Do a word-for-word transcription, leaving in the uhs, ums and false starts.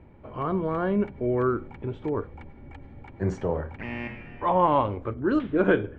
Online or in a store? In store. Wrong, but really good.